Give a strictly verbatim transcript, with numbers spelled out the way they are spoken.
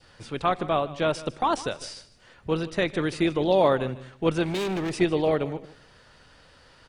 So we talked about just the process. What does it take to receive the Lord, and what does it mean to receive the Lord? And